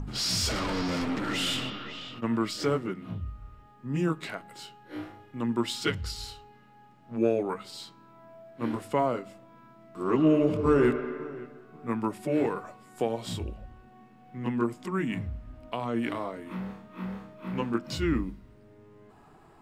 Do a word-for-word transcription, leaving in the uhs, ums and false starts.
Salamanders. Number seven, meerkat. Number six, walrus. Number five, gorilla brave. Number four, fossil. Number three, aye aye. Number two,